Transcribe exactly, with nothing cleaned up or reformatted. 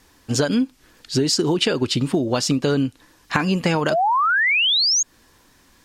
dẫn, dưới sự hỗ trợ của chính phủ Washington, hãng Intel đã